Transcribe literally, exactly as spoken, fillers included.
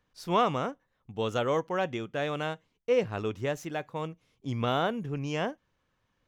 চোৱা মা, বজাৰৰ পৰা দেউতাই অনা এই হালধীয়া চিলাখন ইমান ধুনীয়া